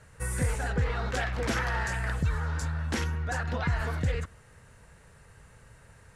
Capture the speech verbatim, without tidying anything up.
Battle ass, battle ass,